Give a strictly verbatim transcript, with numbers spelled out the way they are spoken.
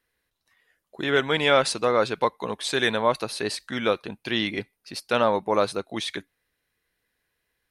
Kui veel mõni aasta tagasi pakkunuks selline vastasseis küllalt intriigi, siis tänavu pole seda kuskilt